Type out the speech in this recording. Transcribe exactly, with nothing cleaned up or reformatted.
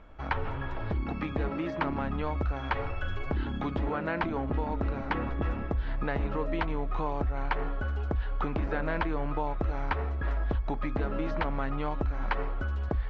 kupiga biz na manyoka, kujuana ndio mboka, Nairobi ni ukora, kuingizana ndio mboka, kupiga biz na manyoka,